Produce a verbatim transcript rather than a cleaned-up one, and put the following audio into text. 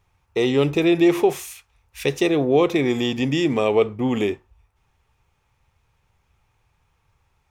e yontere nde fof feccere wotere leydi ndi ma wat duule.